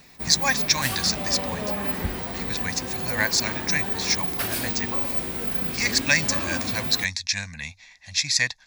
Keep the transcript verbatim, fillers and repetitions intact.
His wife joined us at this point. He was waiting for her outside a draper's shop when I met him. He explained to her that I was going to Germany, and she said,